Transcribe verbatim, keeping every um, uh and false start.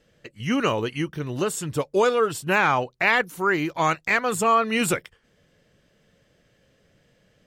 You know that you can listen to Oilers Now ad-free on Amazon Music.